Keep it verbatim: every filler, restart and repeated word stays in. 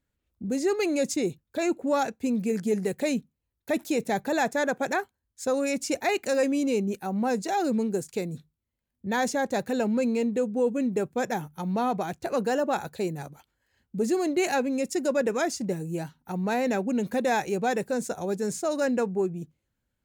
Bijimin ya ce, kai kuwa fingilgil da kai kake takalata da faɗa? Sauro ya ce, ai ƙarami ne ni amma jarumin gaske ne. Na sha takalan manyan dabbobin da faɗa amma ba a taɓa galaba a kaina ba. Bijimin dai abin ya ci gaba da bashi dariya amma yana gudun kada ya ba da kansa a wajen sauran dabbobi.